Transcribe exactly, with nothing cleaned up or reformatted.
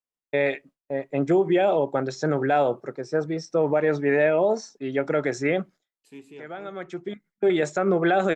eh, eh, en lluvia o cuando esté nublado, porque si has visto varios videos, y yo creo que sí, Sí, sí, que van a ajá. Machu Picchu y está nublado